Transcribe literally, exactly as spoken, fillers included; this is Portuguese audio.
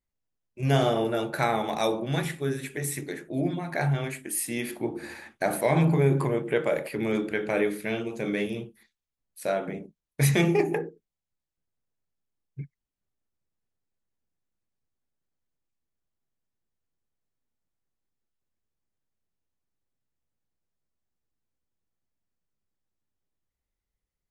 Não, não, calma. Algumas coisas específicas. O macarrão específico, a forma como eu, como eu, preparo, como eu preparei o frango também, sabe?